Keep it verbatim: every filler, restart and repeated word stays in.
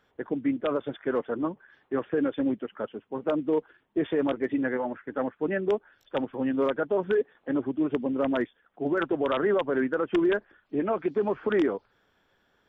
e con pintadas asquerosas, non? E obscenas en moitos casos. Por tanto, esa é a marquesiña que vamos que estamos poñendo, estamos poñendo a catorce, e no futuro se pondrá máis cuberto por arriba para evitar a chuvia, e non, que temos frío.